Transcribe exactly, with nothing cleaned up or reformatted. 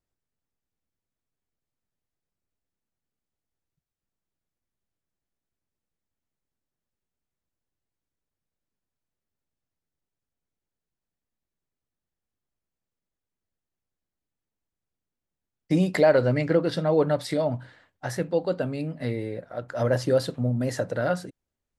Sí, claro, también creo que es una buena opción. Hace poco también, eh, ha- habrá sido hace como un mes atrás,